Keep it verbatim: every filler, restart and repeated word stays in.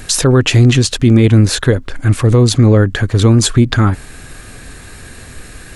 There were changes to be made in the script, and for those Millard took his own sweet time.